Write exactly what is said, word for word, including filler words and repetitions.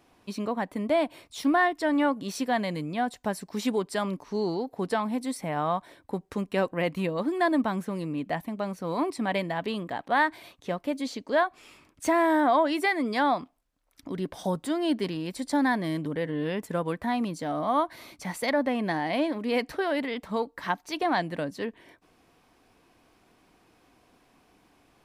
이신 것 같은데 주말 저녁 이 시간에는요. 주파수 구십오 점 구 고정해주세요. 고품격 라디오 흥나는 방송입니다. 생방송 주말엔 나비인가봐 기억해주시고요. 자, 어, 이제는요. 우리 버둥이들이 추천하는 노래를 들어볼 타임이죠. 자, 세러데이 나잇 우리의 토요일을 더욱 값지게 만들어줄